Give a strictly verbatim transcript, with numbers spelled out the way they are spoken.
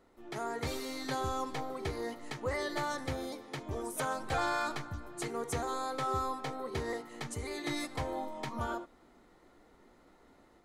Alilambuye welani musanga chino chala